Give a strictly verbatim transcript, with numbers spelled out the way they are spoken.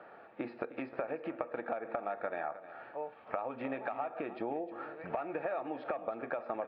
इस इस तरह की पत्रकारिता ना करें आप। राहुल जी ने कहा कि जो बंद है हम उसका बंद का समर्थन